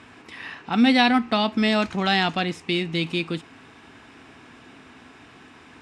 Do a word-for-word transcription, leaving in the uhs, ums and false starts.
अब मैं जा रहा हूँ टॉप में और थोड़ा यहाँ पर स्पेस देके कुछ